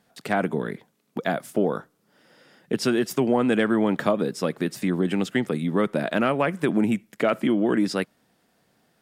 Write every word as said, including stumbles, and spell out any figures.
category at four. It's a, it's the one that everyone covets. Like, it's the original screenplay. You wrote that. And I liked that when he got the award, he's like,